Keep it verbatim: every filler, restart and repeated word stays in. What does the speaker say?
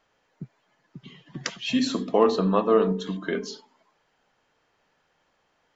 She supports a mother and two kids.